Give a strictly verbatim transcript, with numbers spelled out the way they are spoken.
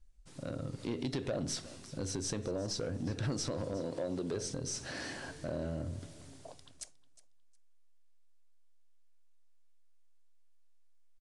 Uh, it, it depends. That's a simple answer. It depends on, on, on the business. Uh,